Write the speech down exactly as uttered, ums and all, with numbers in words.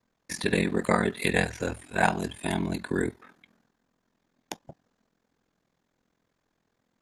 today regard it as a valid family group.